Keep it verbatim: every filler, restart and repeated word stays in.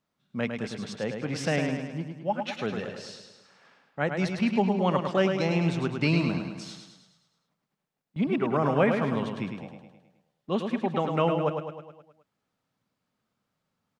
make this mistake, but he's saying, watch for this, right? These people who want to play games with demons, you need to run away from those people. Those people don't know what